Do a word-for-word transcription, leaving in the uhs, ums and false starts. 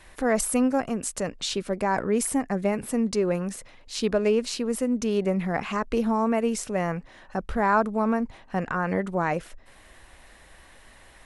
For a single instant she forgot recent events and doings. She believed she was indeed in her happy home at East Lynne, a proud woman, an honored wife.